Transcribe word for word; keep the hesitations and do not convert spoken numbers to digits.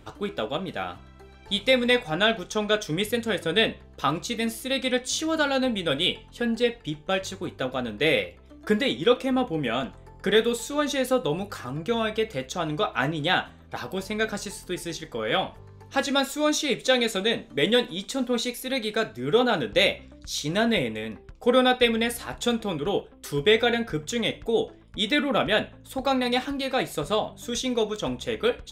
받고 있다고 합니다. 이 때문에 관할구청과 주민센터에서는 방치된 쓰레기를 치워달라는 민원이 현재 빗발치고 있다고 하는데, 근데 이렇게만 보면 그래도 수원시에서 너무 강경하게 대처하는 거 아니냐 라고 생각하실 수도 있으실 거예요. 하지만 수원시의 입장에서는 매년 이천 톤씩 쓰레기가 늘어나는데 지난해에는 코로나 때문에 사천 톤으로 두 배가량 급증했고, 이대로라면 소각량의 한계가 있어서 수신 거부 정책을